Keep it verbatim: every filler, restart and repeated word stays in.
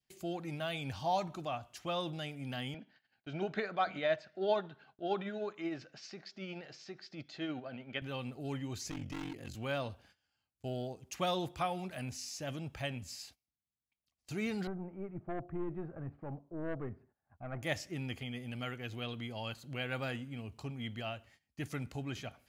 forty-nine, hardcover twelve ninety-nine. There's no paperback yet. Audio is sixteen sixty-two, and you can get it on audio C D as well for twelve pounds and seven pence. three hundred eighty-four pages, and it's from Orbit. And I guess in the kind of in America as well, we are wherever, you know, country, be a different publisher.